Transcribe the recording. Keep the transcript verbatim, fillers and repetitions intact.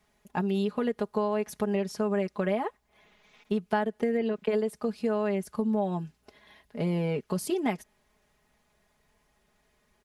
A mi hijo le tocó exponer sobre Corea y parte de lo que él escogió es como eh, cocina